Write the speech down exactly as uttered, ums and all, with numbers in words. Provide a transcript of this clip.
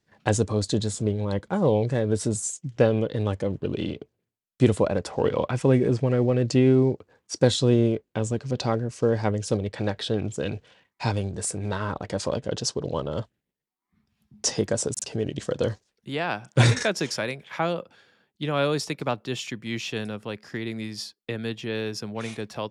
as opposed to just being like, "Oh, okay, this is them in, like, a really beautiful editorial." I feel like is what I wanna do, especially as, like, a photographer, having so many connections and having this and that, like, I feel like I just would wanna take us as a community further. Yeah, I think that's exciting. How you know, I always think about distribution of, like, creating these images and wanting to tell